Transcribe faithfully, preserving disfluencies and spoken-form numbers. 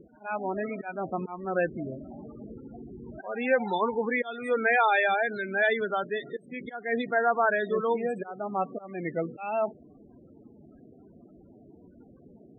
खराब होने की ज्यादा संभावना रहती है। और ये मोहन कुफरी आलू जो नया आया है, नया ही बताते हैं, इसकी क्या कैसी पैदावार है? जो लोग ज्यादा मात्रा में निकलता है